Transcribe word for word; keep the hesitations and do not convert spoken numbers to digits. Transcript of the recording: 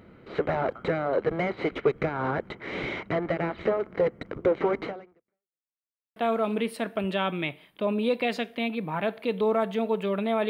about uh, the message we got, and that I felt that before telling और अमृतसर पंजाब में, तो हम ये कह सकते हैं कि भारत के दो राज्यों को जोड़ने वाली